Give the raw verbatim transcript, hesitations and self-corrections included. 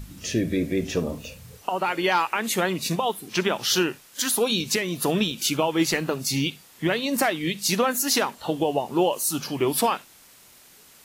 to be vigilant. 澳大利亚安全与情报组织表示，之所以建议总理提高危险等级，原因在于极端思想透过网络四处流窜。